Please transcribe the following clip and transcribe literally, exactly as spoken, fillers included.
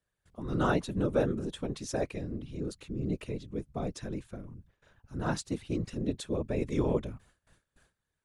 On the night of November the twenty-second, he was communicated with by telephone and asked if he intended to obey the order.